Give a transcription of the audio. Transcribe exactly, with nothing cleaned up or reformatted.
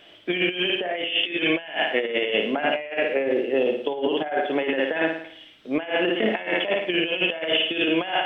üzünü dəyişdirmə, e, mən əgər e, doğru tərcümə eləsəm, məclisin erkən üzünü dəyişdirmə